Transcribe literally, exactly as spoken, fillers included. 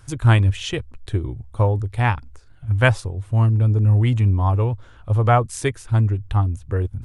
It's a kind of ship, too, called a cat, a vessel formed on the Norwegian model of about six hundred tons burden.